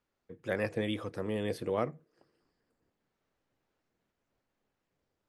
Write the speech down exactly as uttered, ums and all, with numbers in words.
¿Planeas tener hijos también en ese lugar?